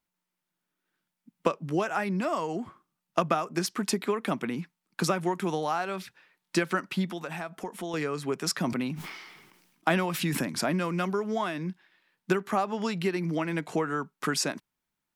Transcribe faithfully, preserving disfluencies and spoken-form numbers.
But what I know about this particular company, because I've worked with a lot of different people that have portfolios with this company, I know a few things. I know, number one, they're probably getting one and a quarter percent